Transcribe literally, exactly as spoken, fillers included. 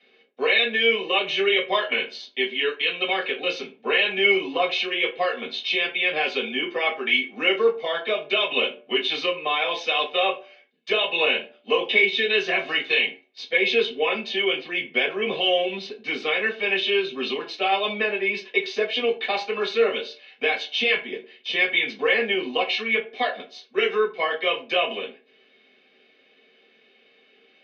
Brand new luxury apartments. If you're in the market, listen. Brand new luxury apartments. Champion has a new property, River Park of Dublin, which is a mile south of Dublin. Location is everything. Spacious one, two, and three bedroom homes, designer finishes, resort-style amenities, exceptional customer service. That's Champion. Champion's brand new luxury apartments, River Park of Dublin.